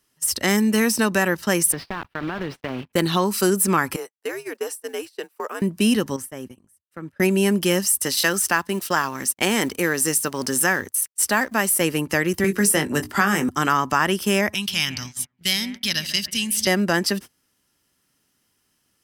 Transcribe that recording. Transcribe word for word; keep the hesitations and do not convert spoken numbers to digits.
And there's no better place to shop for Mother's Day than Whole Foods Market. They're your destination for unbeatable savings. From premium gifts to show-stopping flowers and irresistible desserts. Start by saving thirty-three percent with Prime on all body care and candles. Then get a fifteen-stem bunch of